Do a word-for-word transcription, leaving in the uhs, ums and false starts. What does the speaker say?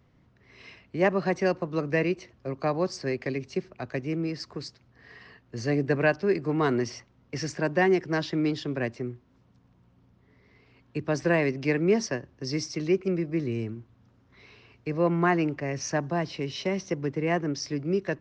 Я бы хотела поблагодарить руководство и коллектив Академии искусств за их доброту и гуманность и сострадание к нашим меньшим братьям. И поздравить Гермеса с десятилетним юбилеем. Его маленькое собачье счастье быть рядом с людьми,